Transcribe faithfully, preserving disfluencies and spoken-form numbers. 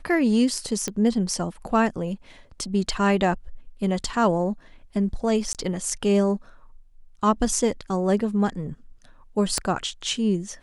Tucker used to submit himself quietly to be tied up in a towel and placed in a scale opposite a leg of mutton or Scotch cheese.